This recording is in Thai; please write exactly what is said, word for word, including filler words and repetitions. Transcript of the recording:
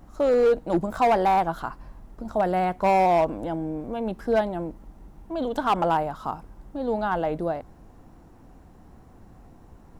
คือหนูเพิ่งเข้าวันแรกอะค่ะเพิ่งเข้าวันแรกก็ยังไม่มีเพื่อนยังไม่รู้จะทำอะไรอะค่ะไม่รู้งานอะไรด้วย